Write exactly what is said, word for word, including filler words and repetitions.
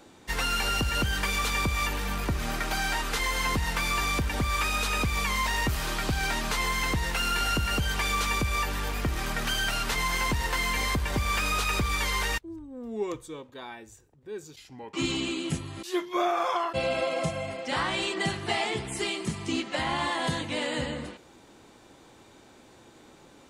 What's up, guys? This is Schmuck. Schmuck! Deine Welt sind die Berge.